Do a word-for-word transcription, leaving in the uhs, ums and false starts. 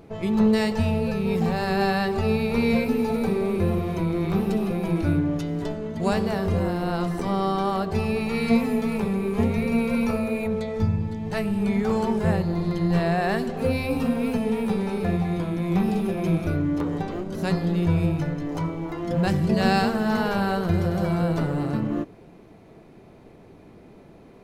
إنني هائي ولها خادم أيها اللئيم خلني مهلا